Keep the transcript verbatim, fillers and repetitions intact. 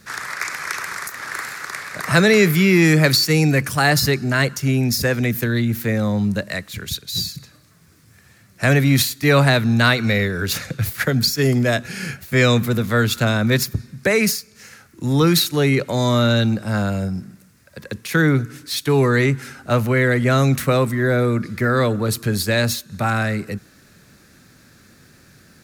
How many of you have seen the classic nineteen seventy-three film, The Exorcist? How many of you still have nightmares from seeing that film for the first time? It's based loosely on um, a true story of where a young twelve-year-old girl was possessed by a